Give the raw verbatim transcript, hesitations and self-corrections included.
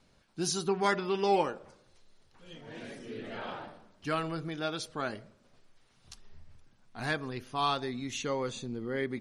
This is the word of the Lord. Thanks be to God. Join with me, let us pray. Our Heavenly Father, you show us in the very beginning